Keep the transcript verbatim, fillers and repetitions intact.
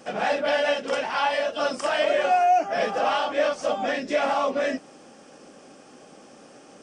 بهالبلد والحايط نصيف، التراب يصب من جهة ومن